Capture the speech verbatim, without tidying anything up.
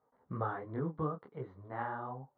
My new book is now